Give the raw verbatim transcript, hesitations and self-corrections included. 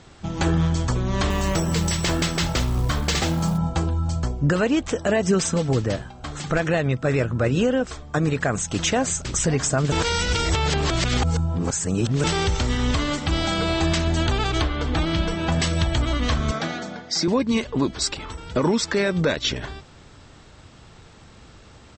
Говорит Радио Свобода. В программе «Поверх барьеров» «Американский час» с Александром Массанидзе. Сегодня в выпуске. Русская дача.